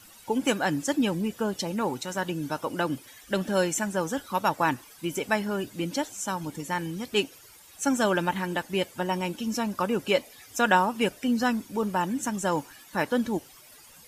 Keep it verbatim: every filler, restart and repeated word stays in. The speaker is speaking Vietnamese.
cũng tiềm ẩn rất nhiều nguy cơ cháy nổ cho gia đình và cộng đồng. Đồng thời, xăng dầu rất khó bảo quản vì dễ bay hơi, biến chất sau một thời gian nhất định. Xăng dầu là mặt hàng đặc biệt và là ngành kinh doanh có điều kiện. Do đó, việc kinh doanh, buôn bán xăng dầu phải tuân thủ